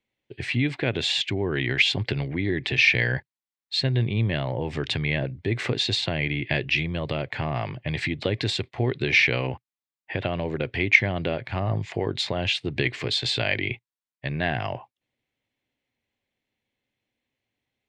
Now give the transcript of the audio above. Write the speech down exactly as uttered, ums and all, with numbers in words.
If you've got a story or something weird to share, send an email over to me at bigfoot society at gmail dot com. And if you'd like to support this show, head on over to patreon.com forward slash the Bigfoot Society. And now,